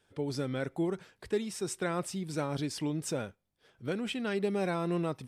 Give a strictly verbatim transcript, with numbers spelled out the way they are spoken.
Pouze Merkur, který se ztrácí v záři slunce. Venuši najdeme ráno nad